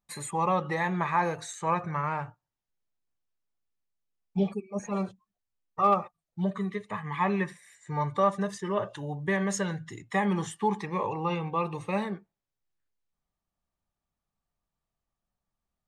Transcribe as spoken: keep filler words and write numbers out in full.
اكسسوارات دي اهم حاجه، اكسسوارات معاه. ممكن مثلا، اه ممكن تفتح محل في منطقه في نفس الوقت، وتبيع مثلا، ت- تعمل ستور تبيع اونلاين برضو، فاهم؟